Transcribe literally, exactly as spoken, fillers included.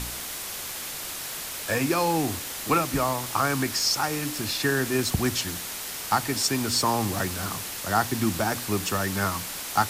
Hey, yo, what up, y'all? I am excited to share this with you. I could sing a song right now. Like, I could do backflips right now. I